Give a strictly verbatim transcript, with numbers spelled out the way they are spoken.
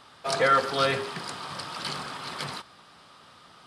carefully.